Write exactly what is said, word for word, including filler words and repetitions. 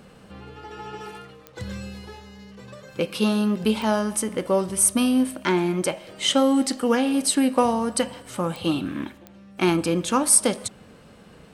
The king beheld the goldsmith and showed great regard for him, and entrusted